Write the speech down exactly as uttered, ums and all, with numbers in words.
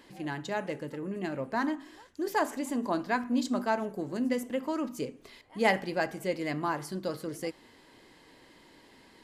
financiar de către Uniunea Europeană, nu s-a scris în contract nici măcar un cuvânt despre corupție, iar privatizările mari sunt o sursă